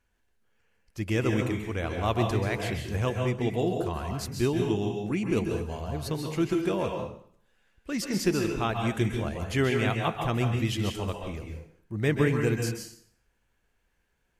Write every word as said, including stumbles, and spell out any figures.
Together we can put our love into action to help people of all kinds build or rebuild their lives on the truth of God. Please consider the part you can play during our upcoming Vision-a-thon appeal, remembering that it's